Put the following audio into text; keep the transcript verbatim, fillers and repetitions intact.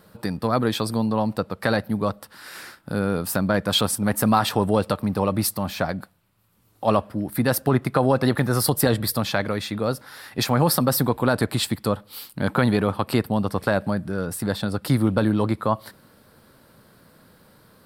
Én továbbra is azt gondolom, tehát a kelet-nyugat szembeállítása azt hiszem egyszer máshol voltak, mint ahol a biztonság alapú Fidesz politika volt. Egyébként ez a szociális biztonságra is igaz. És ha majd hosszan beszélünk, akkor lehet, hogy a Kiss Viktor könyvéről, ha két mondatot lehet majd szívesen, ez a kívül-belül logika.